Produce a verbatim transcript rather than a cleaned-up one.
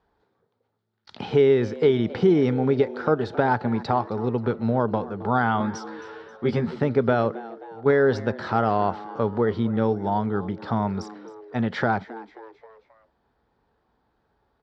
his A D P. And when we get Curtis back and we talk a little bit more about the Browns, we can think about where is the cutoff of where he no longer becomes an attract